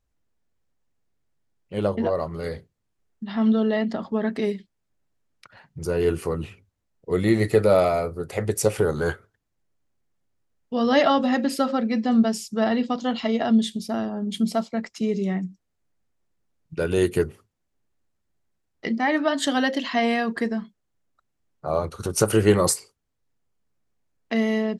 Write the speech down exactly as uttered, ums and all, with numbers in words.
ايه لا، الاخبار؟ عامله ايه؟ الحمد لله. انت اخبارك ايه؟ زي الفل. قولي لي كده، بتحبي تسافري ولا ايه؟ والله اه بحب السفر جدا، بس بقالي فترة الحقيقة مش مسا... مش مسافرة كتير يعني. ده ليه كده؟ انت عارف بقى انشغالات الحياة وكده. اه، انت كنت بتسافري فين اصلا؟